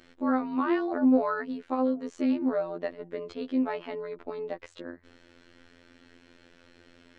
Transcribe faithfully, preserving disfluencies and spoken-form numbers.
For a mile or more he followed the same road that had been taken by Henry Poindexter.